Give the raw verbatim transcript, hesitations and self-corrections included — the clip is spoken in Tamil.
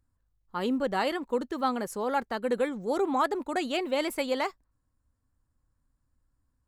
ஐம்பதாயிரம் கொடுத்து வாங்குன சோலார் தகடுகள் ஒரு மாதம் கூட ஏன் வேலை செய்யல?